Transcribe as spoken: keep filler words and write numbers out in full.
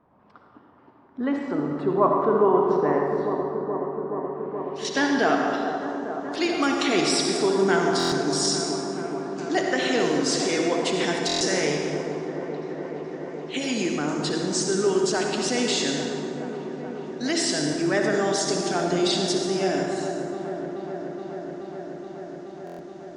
Listen to what the Lord says. Stand up, plead my case before the mountains. Let the hills hear what you have to say. Hear, you mountains, the Lord's accusation. Listen, you everlasting foundations of the earth.